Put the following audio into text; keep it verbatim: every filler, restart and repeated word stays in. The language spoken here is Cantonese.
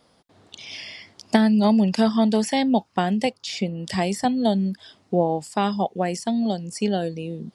但我們卻看到些木板的全體生論和化學衛生論之類了，